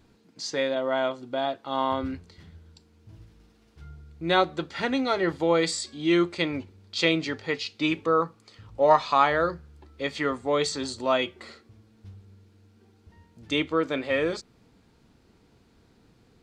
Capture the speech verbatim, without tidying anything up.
say that right off the bat. Um, now, depending on your voice, you can change your pitch deeper or higher if your voice is like deeper than his.